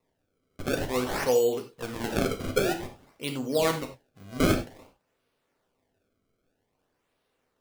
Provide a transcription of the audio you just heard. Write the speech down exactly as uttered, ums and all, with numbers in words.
that was sold in one